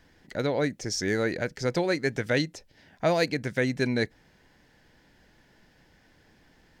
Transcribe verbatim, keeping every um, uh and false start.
I don't like to say, like, because I don't like the divide. I don't like it dividing the